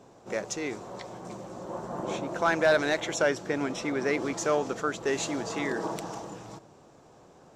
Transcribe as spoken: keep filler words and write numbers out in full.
at too. She climbed out of an exercise pen when she was eight weeks old the first day she was here.